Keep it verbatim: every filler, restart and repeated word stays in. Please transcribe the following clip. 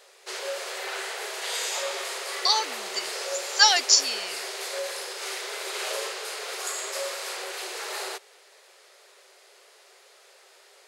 Отдых в Сочи!